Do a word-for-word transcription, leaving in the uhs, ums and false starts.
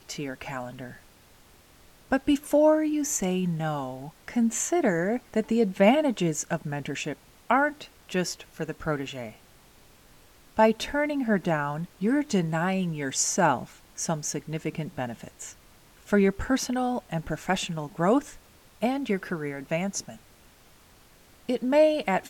to your calendar. But before you say no, consider that the advantages of mentorship aren't just for the protege. By turning her down, you're denying yourself some significant benefits for your personal and professional growth and your career advancement. It may at